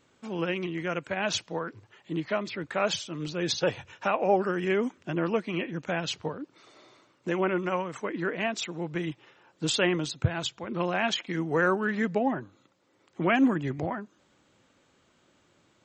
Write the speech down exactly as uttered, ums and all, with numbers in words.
traveling and you got a passport and you come through customs, they say, how old are you? And they're looking at your passport. They want to know if what your answer will be the same as the passport. And they'll ask you, where were you born? When were you born?